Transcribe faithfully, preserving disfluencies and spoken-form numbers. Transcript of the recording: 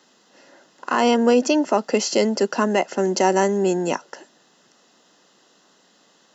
I am waiting for Christian to come back from Jalan Minyak